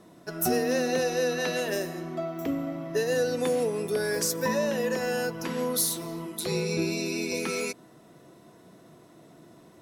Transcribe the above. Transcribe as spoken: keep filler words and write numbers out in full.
El mundo espera tu sonrisa.